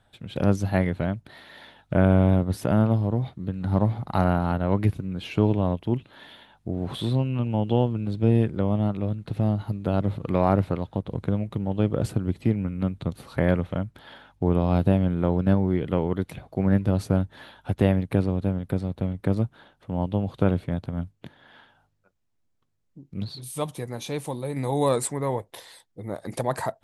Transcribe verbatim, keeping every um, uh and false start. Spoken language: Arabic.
مش مش ألذ حاجة، فاهم؟ آه بس انا لو هروح بن هروح على على وجهة ان الشغل على طول. وخصوصا ان الموضوع بالنسبه لي، لو انا لو انت فعلا حد عارف، لو عارف علاقات او كده، ممكن الموضوع يبقى اسهل بكتير من ان انت تتخيله، فاهم؟ ولو هتعمل، لو ناوي، لو قريت الحكومه ان انت مثلا هتعمل كذا وهتعمل كذا وهتعمل كذا، فالموضوع مختلف يعني، تمام. بس بالظبط يعني انا شايف والله ان هو اسمه دوت. أنا- انت معاك حق.